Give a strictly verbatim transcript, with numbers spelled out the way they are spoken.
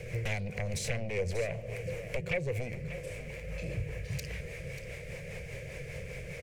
on, on Sunday as well, because of you.